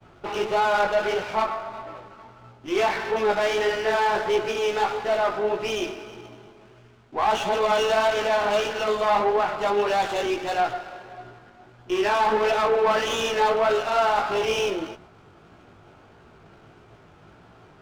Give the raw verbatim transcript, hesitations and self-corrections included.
الكتاب بالحق ليحكم بين الناس فيما اختلفوا فيه، وأشهد أن لا إله إلا الله وحده لا شريك له، إله الأولين والآخرين،